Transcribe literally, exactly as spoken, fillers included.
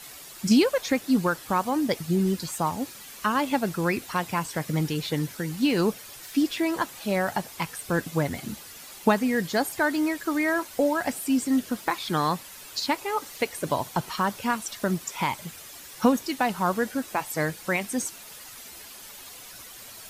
Do you have a tricky work problem that you need to solve? I have a great podcast recommendation for you featuring a pair of expert women. Whether you're just starting your career or a seasoned professional, check out Fixable, a podcast from TED, hosted by Harvard professor Frances